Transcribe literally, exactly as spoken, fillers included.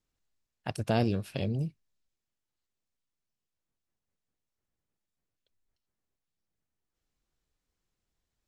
هتتعلم، فاهمني؟